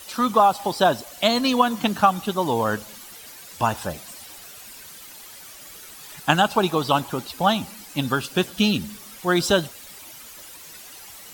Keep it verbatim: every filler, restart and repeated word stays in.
true gospel says anyone can come to the Lord by faith. And that's what he goes on to explain in verse fifteen, where he says,